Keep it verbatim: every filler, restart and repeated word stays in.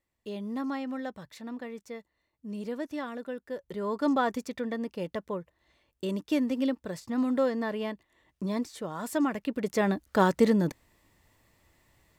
എണ്ണമയമുള്ള ഭക്ഷണം കഴിച്ച് നിരവധി ആളുകൾക്ക് രോഗം ബാധിച്ചിട്ടുണ്ടെന്ന് കേട്ടപ്പോൾ എനിക്ക് എന്തെങ്കിലും പ്രശ്നമുണ്ടോ എന്നറിയാൻ ഞാൻ ശ്വാസം അടക്കിപ്പിടിച്ചാണ് കാത്തിരുന്നത്.